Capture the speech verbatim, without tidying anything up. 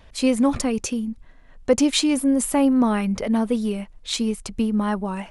She is not eighteen, but if she is in the same mind another year, she is to be my wife.